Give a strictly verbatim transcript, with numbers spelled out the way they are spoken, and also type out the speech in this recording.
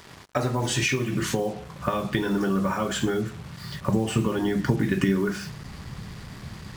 As I've obviously showed you before, I've been in the middle of a house move. I've also got a new puppy to deal with.